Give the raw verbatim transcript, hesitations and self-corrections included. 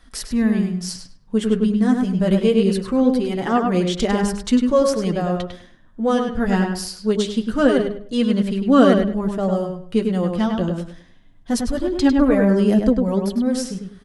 experience, which would be nothing but a hideous cruelty and outrage to ask too closely about, one, perhaps, which he could, even if he would, poor fellow, give no account of, has put him temporarily at the world's mercy.